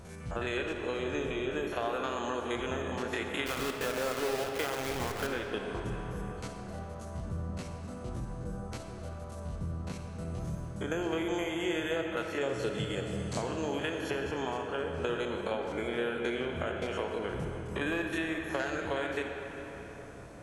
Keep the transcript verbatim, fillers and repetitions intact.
അത് ഏത് ഇത് ഏത് സാധനം നമ്മൾ ഉപയോഗിക്കുന്നത് നമ്മൾ ചെക്ക് ചെയ്യുന്നത് വെച്ചാൽ അത് ഓക്കെ ആണെങ്കിൽ മാത്രമേ കഴിക്കുള്ളൂ. ഇത് ഉപയോഗിക്കുമ്പോൾ ഈ ഏരിയ ടച്ച് ചെയ്യാൻ ശ്രദ്ധിക്കുക. അവിടുന്ന് ഊരിന് ശേഷം മാത്രമേ ഇതെവിടെയും വെക്കാവൂ, അല്ലെങ്കിൽ എന്തെങ്കിലും കാര്യങ്ങൾ ഷോക്ക് വരും. ഇത് വെച്ച് ഫാൻ കോയിൽ